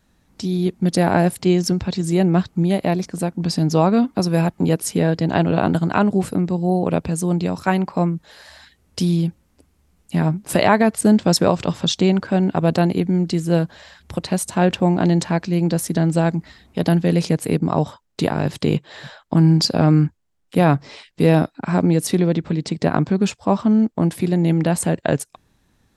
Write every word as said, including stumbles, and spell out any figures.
die mit der AfD sympathisieren, macht mir ehrlich gesagt ein bisschen Sorge. Also wir hatten jetzt hier den ein oder anderen Anruf im Büro oder Personen, die auch reinkommen, die ja verärgert sind, was wir oft auch verstehen können, aber dann eben diese Protesthaltung an den Tag legen, dass sie dann sagen, ja, dann wähle ich jetzt eben auch die AfD. Und ähm, ja, wir haben jetzt viel über die Politik der Ampel gesprochen und viele nehmen das halt als